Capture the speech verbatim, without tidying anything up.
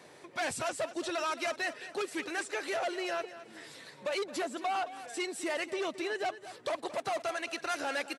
पैसा सब कुछ लगा के आते हैं, कोई फिटनेस का ख्याल नहीं यार। भाई जज्बा सिंसियरिटी होती है ना जब, तो आपको पता होता है मैंने कितना खाना है,